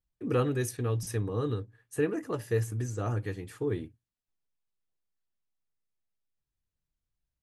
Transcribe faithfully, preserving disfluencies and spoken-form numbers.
Lembrando desse final de semana, você lembra daquela festa bizarra que a gente foi?